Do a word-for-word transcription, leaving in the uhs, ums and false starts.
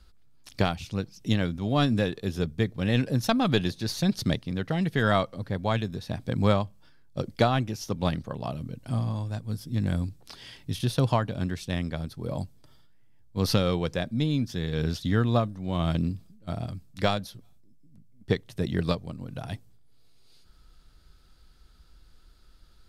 Gosh, let's, you know, the one that is a big one, and, and some of it is just sense making. They're trying to figure out, okay, why did this happen? Well, uh, God gets the blame for a lot of it. Oh, that was, you know, it's just so hard to understand God's will. Well, so what that means is your loved one, uh, God's picked that your loved one would die.